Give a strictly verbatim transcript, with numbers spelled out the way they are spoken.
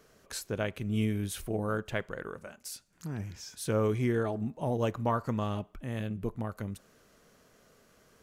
that I can use for typewriter events. Nice. So here I'll, I'll like mark them up and bookmark them.